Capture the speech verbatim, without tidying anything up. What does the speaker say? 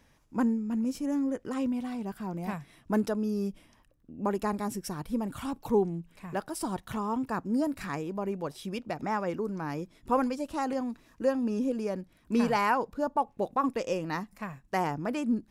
มันมันไม่ใช่เรื่องไล่ไม่ไล่แล้วคราวนี้มันจะมีบริการการศึกษาที่มันครอบคลุมแล้วก็สอดคล้องกับเงื่อนไขบริบทชีวิตแบบแม่วัยรุ่นไหมเพราะมันไม่ใช่แค่เรื่องเรื่องมีให้เรียนมีแล้วเพื่อปกปกป้องตัวเองนะแต่ไม่ได้